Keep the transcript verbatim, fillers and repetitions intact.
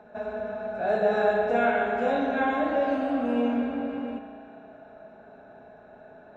فلا تعجل عليهم